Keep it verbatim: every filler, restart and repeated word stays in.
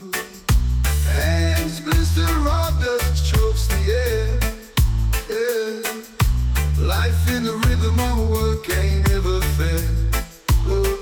Hands blister under, chokes the air, yeah. Life in the rhythm of work ain't ever fair.